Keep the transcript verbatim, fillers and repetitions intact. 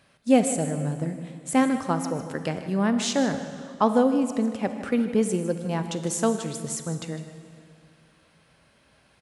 Yes, said her mother. Santa Claus won't forget you, I'm sure, although he's been kept pretty busy looking after the soldiers this winter.